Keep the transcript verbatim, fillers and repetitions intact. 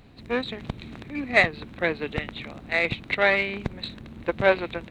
Spencer, who has a presidential ashtray, Mister the President?